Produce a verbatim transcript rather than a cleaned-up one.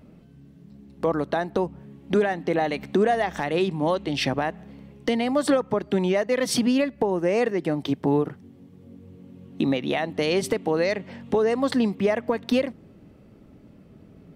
Por lo tanto, durante la lectura de Aharei Mot en Shabbat, tenemos la oportunidad de recibir el poder de Yom Kippur. Y mediante este poder podemos limpiar cualquier